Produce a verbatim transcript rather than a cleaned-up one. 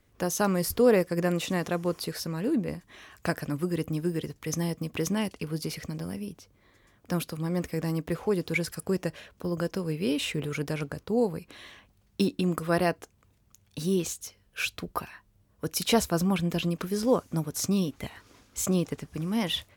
Та самая история, когда начинает работать их самолюбие, как оно выгорит, не выгорит, признает, не признает, и вот здесь их надо ловить. Потому что в момент, когда они приходят уже с какой-то полуготовой вещью или уже даже готовой, и им говорят, есть штука. Вот сейчас, возможно, даже не повезло, но вот с ней-то, с ней-то, ты понимаешь,